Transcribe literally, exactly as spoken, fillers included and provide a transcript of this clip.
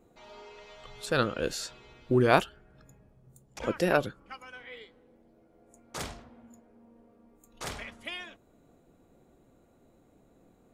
Was ist denn alles? Oh, der hat. Oh, der hat.